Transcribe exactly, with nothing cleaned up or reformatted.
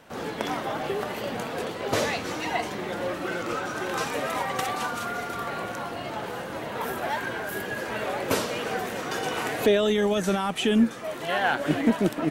Failure was an option? Yeah.